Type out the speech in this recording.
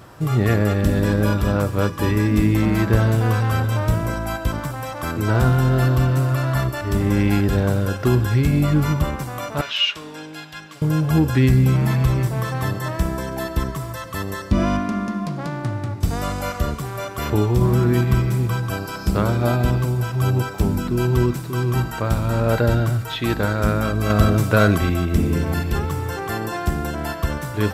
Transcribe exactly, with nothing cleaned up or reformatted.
Yeah, lavadeira, na beira do rio, achou um rubi. Foi salvo o conduto para tirá-la dali.